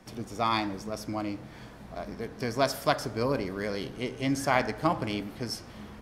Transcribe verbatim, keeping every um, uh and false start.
to the design. There's less money. Uh, there's less flexibility really inside the company because